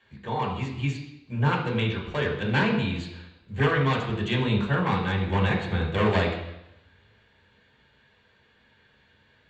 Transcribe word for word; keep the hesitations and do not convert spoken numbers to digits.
He's gone. He's he's not the major player. The nineties, very much with the Jim Lee and Claremont ninety-one X-Men, they're like,